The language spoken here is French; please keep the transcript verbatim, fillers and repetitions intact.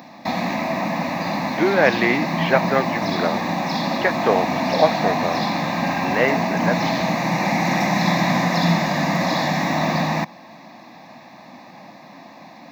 deux allée Jardin du Moulin, quatorze trois cent vingt Laize-l'Abbaye.